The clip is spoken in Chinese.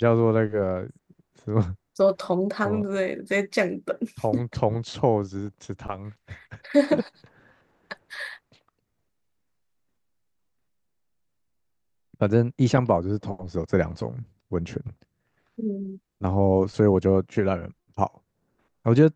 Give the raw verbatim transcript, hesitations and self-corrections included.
叫做那个什么什么同汤之类的，直接降等。同同臭之之汤。反正异乡堡就是同时有这两种温泉，嗯，然后所以我就去那边泡。我觉得